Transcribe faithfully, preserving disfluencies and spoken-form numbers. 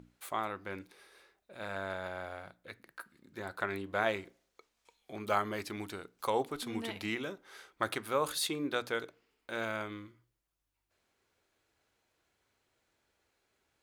vader ben, uh, ik ja, kan er niet bij om daarmee te moeten kopen, te moeten nee. dealen. Maar ik heb wel gezien dat er... Um,